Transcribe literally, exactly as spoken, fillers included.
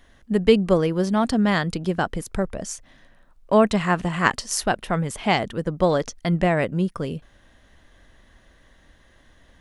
The big bully was not a man to give up his purpose, or to have the hat swept from his head with a bullet and bear it meekly.